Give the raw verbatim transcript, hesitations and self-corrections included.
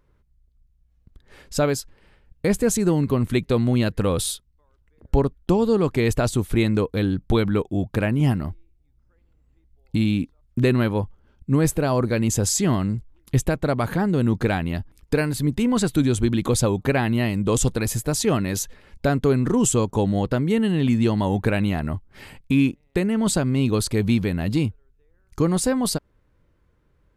¿Sabes? Este ha sido un conflicto muy atroz por todo lo que está sufriendo el pueblo ucraniano. Y, de nuevo, nuestra organización está trabajando en Ucrania. Transmitimos estudios bíblicos a Ucrania en dos o tres estaciones, tanto en ruso como también en el idioma ucraniano. Y tenemos amigos que viven allí. Conocemos a